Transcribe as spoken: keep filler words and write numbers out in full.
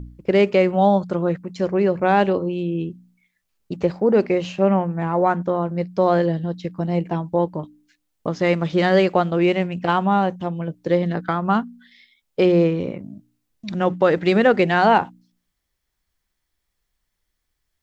cree que hay monstruos o escuche ruidos raros y, y te juro que yo no me aguanto dormir todas las noches con él tampoco. O sea, imagínate que cuando viene en mi cama, estamos los tres en la cama, eh, no puede, primero que nada,